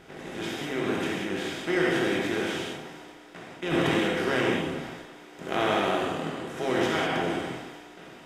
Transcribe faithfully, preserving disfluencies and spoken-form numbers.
just feel that you're just spiritually just empty or drained. Uh, for example,